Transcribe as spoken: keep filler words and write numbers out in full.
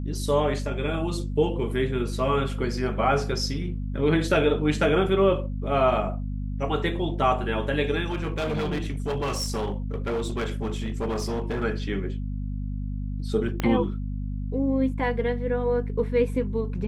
E só, o Instagram eu uso pouco, eu vejo só as coisinhas básicas assim. O Instagram, o Instagram virou ah, para manter contato, né? O Telegram é onde eu pego realmente informação. Eu pego uso mais fontes de informação alternativas sobre É, o tudo. o Instagram virou o Facebook de